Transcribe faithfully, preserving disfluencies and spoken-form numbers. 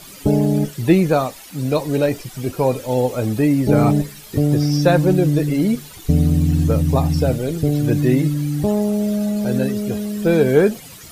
These are not related to the chord at all, and these are it's the seven of the E, the flat seven, which is the D, and then it's the third